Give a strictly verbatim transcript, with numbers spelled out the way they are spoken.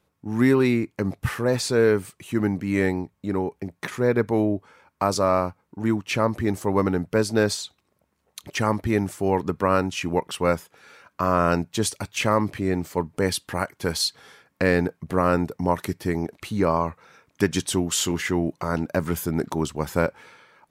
really impressive human being, you know, incredible as a real champion for women in business, champion for the brand she works with, and just a champion for best practice in brand marketing, P R, digital, social, and everything that goes with it.